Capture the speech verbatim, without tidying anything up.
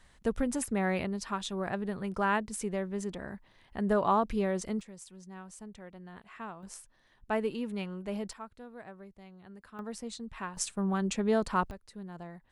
Though Princess Mary and Natasha were evidently glad to see their visitor, and though all Pierre's interest was now centered in that house, by the evening they had talked over everything, and the conversation passed from one trivial topic to another,